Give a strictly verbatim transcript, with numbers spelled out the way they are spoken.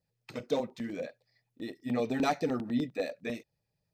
but don't do that. You know, they're not going to read that. They